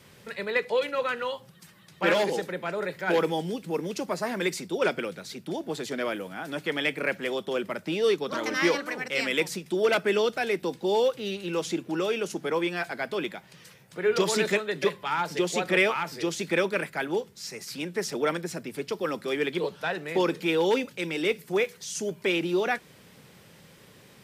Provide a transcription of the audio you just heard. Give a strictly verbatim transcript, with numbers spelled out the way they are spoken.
Emelec hoy no ganó para Pero, que se preparó Rescalvo. Por, mu por muchos pasajes Emelec sí tuvo la pelota, sí tuvo posesión de balón. ¿eh? No es que Emelec replegó todo el partido y contragolpeó. Emelec sí tuvo la pelota, le tocó y, y lo circuló y lo superó bien a, a Católica. Pero yo sí, son de tres pases, yo, sí creo, pases. yo sí creo que Rescalvo se siente seguramente satisfecho con lo que hoy vio el equipo. Totalmente. Porque hoy Emelec fue superior a